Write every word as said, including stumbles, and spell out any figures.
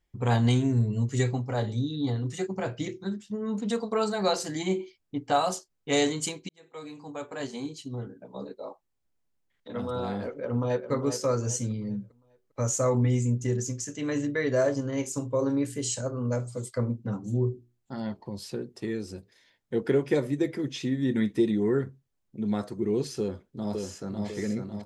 comprar nem, não podia comprar linha, não podia comprar pipa, não não podia comprar os negócios ali e tal. E aí a gente sempre pedia pra alguém comprar pra gente, mano, era mó legal. Era Ah, uma, legal. era uma época gostosa, assim, passar o mês inteiro, assim, porque você tem mais liberdade, né? Que São Paulo é meio fechado, não dá pra ficar muito na rua. Ah, com certeza. Eu creio que a vida que eu tive no interior do Mato Grosso, nossa, não chega nem